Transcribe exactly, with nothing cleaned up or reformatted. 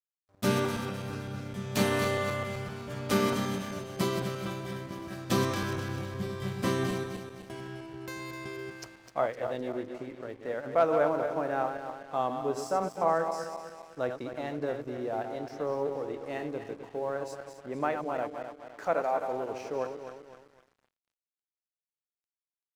All right, and then you repeat right there. And by the way, I want to point out, um, with some parts, like the end of the uh, intro or the end of the chorus, you might want to cut it off a little short